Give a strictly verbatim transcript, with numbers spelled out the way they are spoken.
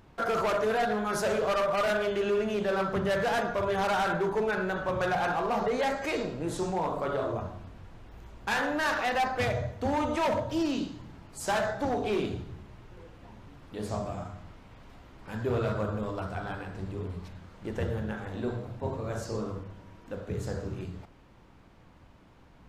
kekhawatiran menguasai orang-orang yang dilindungi dalam penjagaan, pemeliharaan, dukungan dan pembelaan Allah. Dia yakin ni semua kerja Allah. Anak yang dapat tujuh I satu A, dia sabar. Adalah benda Allah Ta'ala nak tunjuk ni. Dia tanya anak, lu apa kau rasa dapat satu A?